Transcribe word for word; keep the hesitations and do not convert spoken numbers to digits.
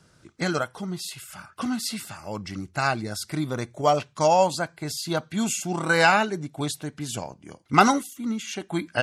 E allora come si fa? Come si fa oggi in Italia a scrivere qualcosa che sia più surreale di questo episodio? Ma non finisce qui. Eh,